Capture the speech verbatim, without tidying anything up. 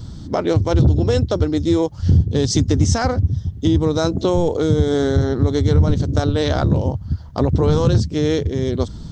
varios, varios documentos, ha permitido eh, sintetizar, y por lo tanto eh, lo que quiero manifestarle a los, a los proveedores que eh, los